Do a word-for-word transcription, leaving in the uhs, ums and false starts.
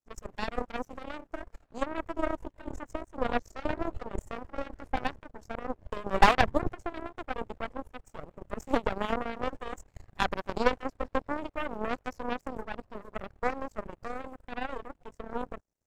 presentaron básicamente y en materia de fiscalización señalar solamente en el centro de Antofagasta cursaron en la hora punta solamente cuarenta y cuatro infracciones. Entonces el llamado nuevamente es a preferir el transporte público, no estacionarse en lugares que no corresponden, sobre todo en los paraderos, que son muy importantes.